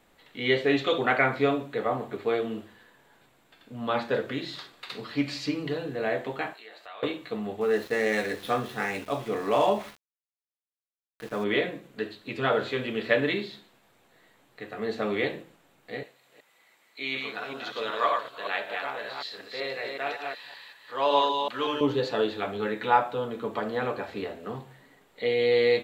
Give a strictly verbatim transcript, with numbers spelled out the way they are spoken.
Y este disco con una canción que, vamos, que fue un, un masterpiece, un hit single de la época y hasta hoy, como puede ser Sunshine of Your Love, que está muy bien. De hecho, hizo una versión Jimi Hendrix, que también está muy bien, ¿eh? Y pues nada, un disco de rock de la época, de la sesentera y tal. Rock, blues, ya sabéis, el amigo Eric Clapton y compañía lo que hacían, ¿no? Eh,